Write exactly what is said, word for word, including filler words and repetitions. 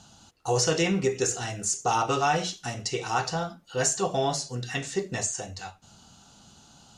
Außerdem gibt es einen Spa-Bereich, ein Theater, Restaurants und ein Fitnesscenter.